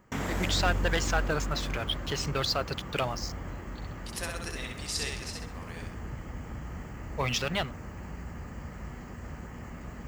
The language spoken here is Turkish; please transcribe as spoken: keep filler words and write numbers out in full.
üç saatle beş saat arasında sürer. Kesin dört saate tutturamaz. Bir tane de N P C eklesek mi oraya? Oyuncuların yanına.